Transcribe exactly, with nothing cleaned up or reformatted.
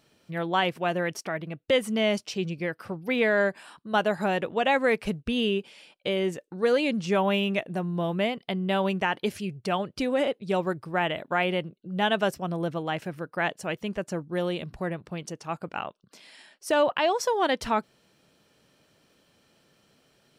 in your life, whether it's starting a business, changing your career, motherhood, whatever it could be, is really enjoying the moment and knowing that if you don't do it, you'll regret it, right? And none of us want to live a life of regret. So I think that's a really important point to talk about. So I also want to talk